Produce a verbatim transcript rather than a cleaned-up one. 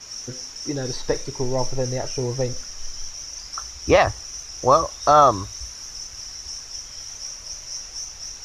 you know, the spectacle rather than the actual event. Yeah. Well, um.